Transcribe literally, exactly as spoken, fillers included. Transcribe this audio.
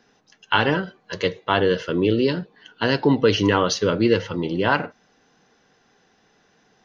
Ara, aquest pare de família ha de compaginar la seva vida familiar